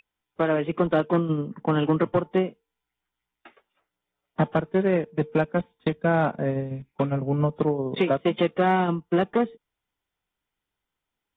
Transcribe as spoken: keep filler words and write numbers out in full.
para ver si contaba con, con algún reporte. Aparte de, de placas, ¿checa eh, con algún otro Sí, dato? Se checan placas